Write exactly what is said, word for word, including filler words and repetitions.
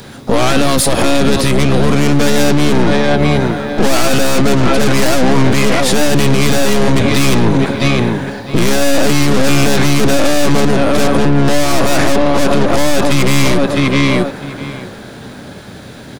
وعلى صحابته الغر الميامين وعلى من تبعهم بإحسان إلى يوم الدين. يا أيها الذين آمنوا اتقوا الله حق تقاته